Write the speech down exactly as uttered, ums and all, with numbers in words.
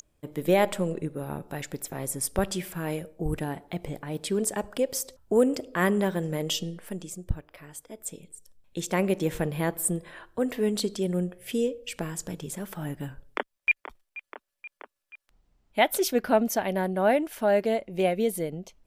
Bewertung über beispielsweise Spotify oder Apple iTunes abgibst und anderen Menschen von diesem Podcast erzählst. Ich danke dir von Herzen und wünsche dir nun viel Spaß bei dieser Folge. Herzlich willkommen zu einer neuen Folge Wer wir sind.